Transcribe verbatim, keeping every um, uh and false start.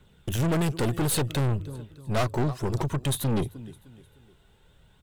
రుమనే తలుపుల శబ్దం నాకు వణుకు పుట్టిస్తుంది.